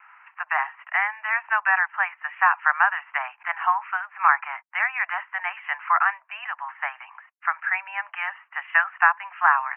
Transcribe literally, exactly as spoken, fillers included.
It's the best, and there's no better place to shop for Mother's Day than Whole Foods Market. They're your destination for unbeatable savings, from premium gifts to show-stopping flowers.